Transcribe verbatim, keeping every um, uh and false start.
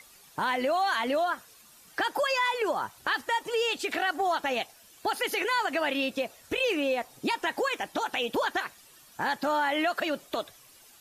Алло, алло. Какое алло? Автоответчик работает. После сигнала говорите: привет, я такой-то, то-то и то-то. А то алёкают тут.